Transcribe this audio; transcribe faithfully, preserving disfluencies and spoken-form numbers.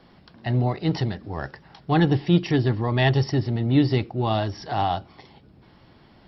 and more intimate work. One of the features of Romanticism in music was uh,